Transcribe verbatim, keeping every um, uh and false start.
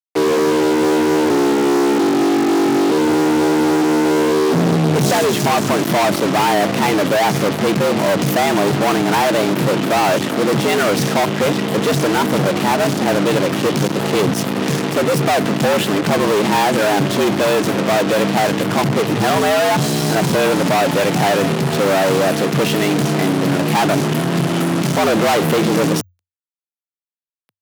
The Savage five point five Surveyor came about for people or families wanting an eighteen foot boat with a generous cockpit but just enough of a cabin to have a bit of a kip with the kids. So this boat proportionally probably has around two thirds of the boat dedicated to cockpit and helm area and a third of the boat dedicated to a uh, to cushioning and uh, cabin. One of the great features of the